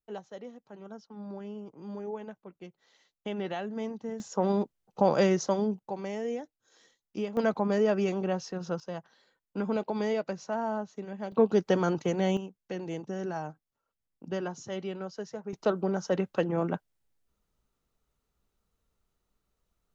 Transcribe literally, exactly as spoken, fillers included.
Las series españolas son muy, muy buenas porque generalmente son, co- eh, son comedia y es una comedia bien graciosa, o sea, no es una comedia pesada, sino es algo que te mantiene ahí pendiente de la, de la serie. No sé si has visto alguna serie española.